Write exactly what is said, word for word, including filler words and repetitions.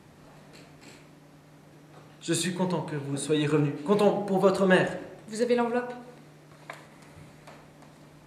Je suis content que vous soyez revenu. Content pour votre mère. Vous avez l'enveloppe ?